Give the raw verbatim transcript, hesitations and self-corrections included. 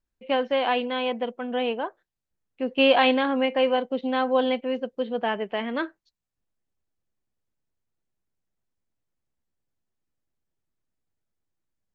ख्याल से आईना या दर्पण रहेगा, क्योंकि आईना हमें कई बार कुछ ना बोलने पे भी सब कुछ बता देता है ना।